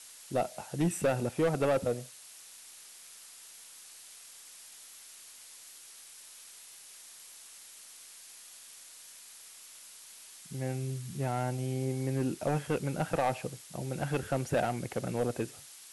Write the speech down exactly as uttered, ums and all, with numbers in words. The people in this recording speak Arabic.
لا دي سهلة، في واحدة بقى تانية. من يعني من الأواخر، من آخر عشرة أو من آخر خمسة يا عم كمان ولا تزعل.